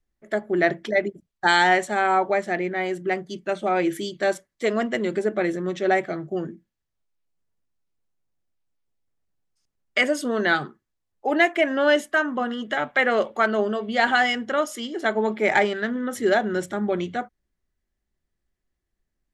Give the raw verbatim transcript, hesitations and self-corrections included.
Espectacular, clarificada, esa agua, esa arena es blanquita, suavecita. Tengo entendido que se parece mucho a la de Cancún. Esa es una. Una que no es tan bonita, pero cuando uno viaja adentro, sí, o sea, como que ahí en la misma ciudad no es tan bonita.